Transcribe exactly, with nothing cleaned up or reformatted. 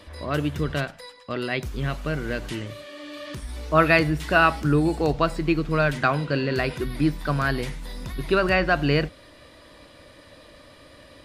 और भी छोटा और लाइक यहाँ पर रख लें। और गाइज इसका आप लोगों को ओपेसिटी को थोड़ा डाउन कर ले, लाइक बीस कमा लें। उसके बाद गाइज आप लेयर